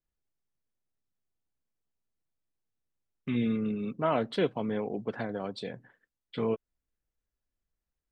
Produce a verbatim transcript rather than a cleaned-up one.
嗯，那这方面我不太了解。